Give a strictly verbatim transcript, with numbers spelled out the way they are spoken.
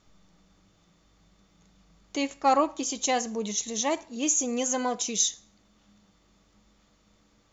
Ты в коробке сейчас будешь лежать, если не замолчишь.